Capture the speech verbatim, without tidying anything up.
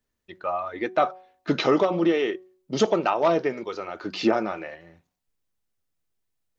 그러니까 이게 딱 그 결과물이 무조건 나와야 되는 거잖아. 그 기한 안에.